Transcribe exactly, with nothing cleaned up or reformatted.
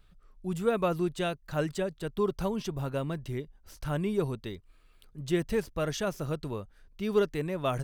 उजव्या बाजूच्या खालच्या चतुर्थांश भागामध्ये स्थानीय होते, जेथे स्पर्शासहत्व तीव्रतेने वाढते.